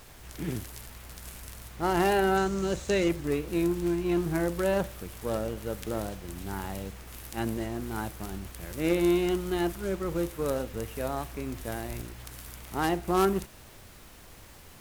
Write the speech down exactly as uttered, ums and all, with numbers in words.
A hand the sabre in her breast, which was a bloody knife, and then I plunged her in that river, which was a shocking sight. I plunged